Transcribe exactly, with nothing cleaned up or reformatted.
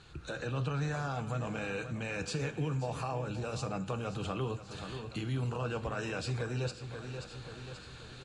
El otro día, bueno, me, me eché un mojado el día de San Antonio a tu salud y vi un rollo por allí, así que diles...